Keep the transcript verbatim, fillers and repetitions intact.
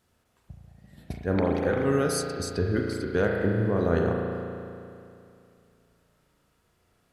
Der Mount Everest ist der höchste Berg im Himalaya.